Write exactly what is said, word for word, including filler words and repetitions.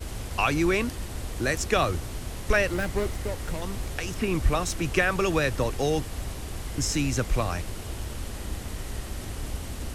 Are you in? Let's go. Play at ladbrokes dot com, eighteen plus, be gamble aware dot org, and C's apply.